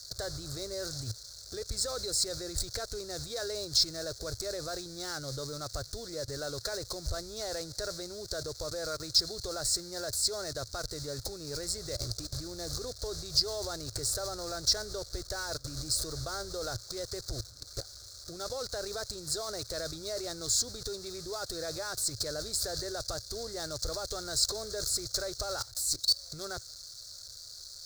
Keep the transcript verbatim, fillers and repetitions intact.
di venerdì. L'episodio si è verificato in via Lenci, nel quartiere Varignano, dove una pattuglia della locale compagnia era intervenuta dopo aver ricevuto la segnalazione da parte di alcuni residenti di un gruppo di giovani che stavano lanciando petardi disturbando la quiete pubblica. Una volta arrivati in zona, i carabinieri hanno subito individuato i ragazzi che alla vista della pattuglia hanno provato a nascondersi tra i palazzi. Non appena